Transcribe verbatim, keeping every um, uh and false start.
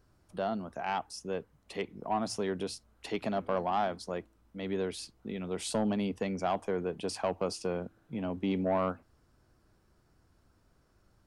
done with apps that take honestly are just taking up our lives. Like maybe there's you know there's so many things out there that just help us to you know be more